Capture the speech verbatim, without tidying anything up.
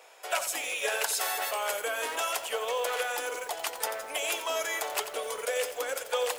Nacías para no llorar, ni morir por tu recuerdo.